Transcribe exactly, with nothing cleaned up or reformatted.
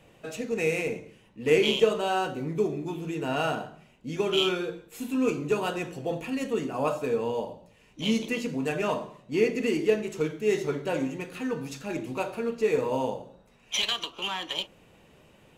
최근에 레이저나 냉동 응고술이나 이거를 수술로 인정하는 법원 판례도 나왔어요. 이 뜻이 뭐냐면 얘들이 얘기한 게 절대 절대 요즘에 칼로 무식하게 누가 칼로 째요. 제가 너 그 말도 했